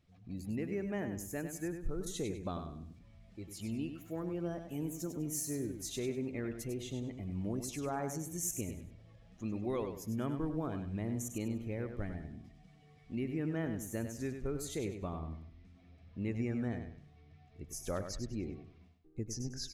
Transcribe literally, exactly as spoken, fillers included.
Use Nivea Men's Sensitive Post-Shave Balm. Its unique formula instantly soothes shaving irritation and moisturizes the skin. From the world's number one men's skincare brand. Nivea Men's Sensitive Post-Shave Balm. Nivea Men. It starts with you. It's an